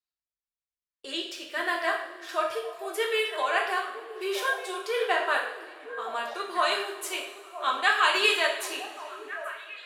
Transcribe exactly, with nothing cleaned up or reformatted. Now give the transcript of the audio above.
এই ঠিকানাটা সঠিক খুঁজে বের করাটা ভীষণ জটিল ব্যাপার। আমার তো ভয় হচ্ছে আমরা হারিয়ে যাচ্ছি।